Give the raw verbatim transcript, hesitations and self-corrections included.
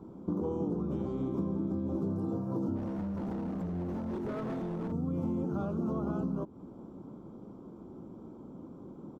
Hano hano